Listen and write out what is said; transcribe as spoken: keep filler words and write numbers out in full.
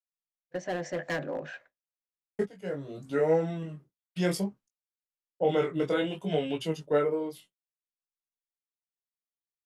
Empezar a hacer calor. Fíjate que mm, yo mm, pienso, o me, me trae muy- como muchos recuerdos